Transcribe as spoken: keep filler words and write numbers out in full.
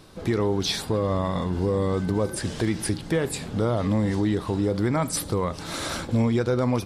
Первого числа в двадцать тридцать пять, да, ну и уехал я двенадцатого. Ну, я тогда, может,